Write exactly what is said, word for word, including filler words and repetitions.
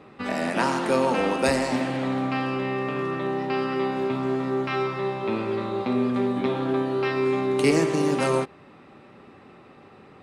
and I go there. Give me the